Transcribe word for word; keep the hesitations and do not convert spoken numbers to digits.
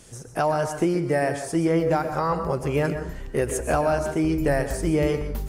L S T C A dot com. Once again, it's L S T C A